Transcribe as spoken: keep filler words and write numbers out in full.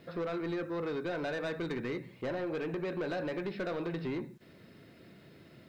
ஒரு ஆள் வெளியே போறதுக்கு நிறைய வாய்ப்புகள் இருக்குது. ஏன்னா இவங்க ரெண்டு பேர் மேல நெகட்டிவ் ஷேடா வந்துடுச்சு.